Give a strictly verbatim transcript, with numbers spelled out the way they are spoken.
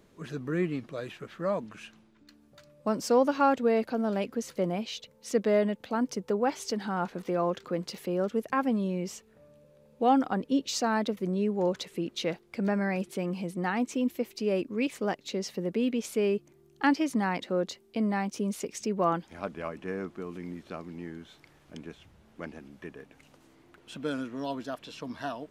was the breeding place for frogs. Once all the hard work on the lake was finished, Sir Bernard planted the western half of the old Quinterfield with avenues, one on each side of the new water feature, commemorating his nineteen fifty-eight Reith lectures for the B B C and his knighthood in nineteen sixty-one. He had the idea of building these avenues and just went ahead and did it. Sir Bernard was always after some help,